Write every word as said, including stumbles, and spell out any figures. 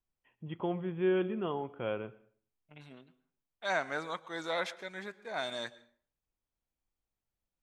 De conviver ali não, cara. Uhum. É, a mesma coisa eu acho que é no G T A, né?